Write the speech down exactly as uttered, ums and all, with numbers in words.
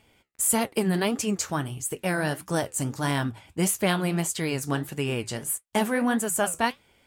Set in the nineteen twenties, the era of glitz and glam, this family mystery is one for the ages. Everyone's a suspect,